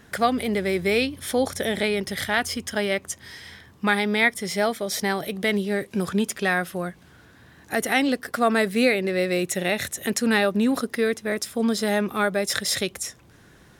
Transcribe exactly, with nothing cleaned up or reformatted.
kwam in de W W, volgde een reïntegratietraject, maar hij merkte zelf al snel, ik ben hier nog niet klaar voor. Uiteindelijk kwam hij weer in de W W terecht en toen hij opnieuw gekeurd werd, vonden ze hem arbeidsgeschikt.